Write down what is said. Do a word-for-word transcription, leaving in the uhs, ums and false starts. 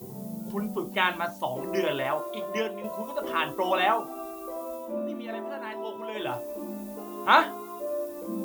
คุณฝึกงานมาสองเดือนแล้วอีกเดือนนึงคุณก็จะผ่านโปรแล้วไม่มีอะไรพัฒนาตัวคุณเลยเหรอฮะ